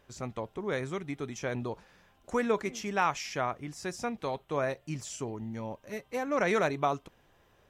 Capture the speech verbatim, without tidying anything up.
sessantotto. Lui ha esordito dicendo: quello che ci lascia il sessantotto è il sogno. E, e allora io la ribalto